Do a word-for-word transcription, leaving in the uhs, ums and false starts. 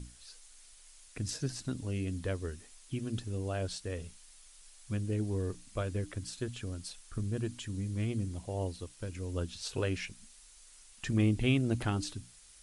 consistently endeavored, even to the last day, when they were, by their constituents, permitted to remain in the halls of federal legislation, to maintain the Constitution